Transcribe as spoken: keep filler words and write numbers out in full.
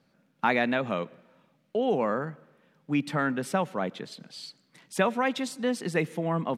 I got no hope. Or we turn to self-righteousness. Self-righteousness is a form of